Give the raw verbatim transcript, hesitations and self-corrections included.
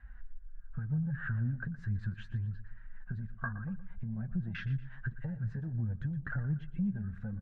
I wonder how you can say such things, as if I, in my position, had ever said a word to encourage either of them.